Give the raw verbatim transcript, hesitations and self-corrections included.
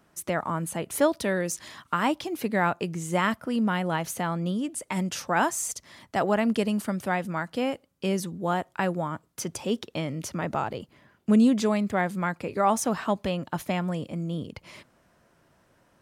their on-site filters, I can figure out exactly my lifestyle needs and trust that what I'm getting from Thrive Market is what I want to take into my body. When you join Thrive Market, you're also helping a family in need.